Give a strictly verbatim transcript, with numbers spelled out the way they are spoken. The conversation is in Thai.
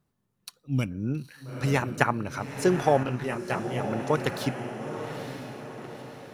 เหมือนพยายามจำน่ะครับ ซึ่งพอมันพยายามจำเนี่ย มันก็จะคิด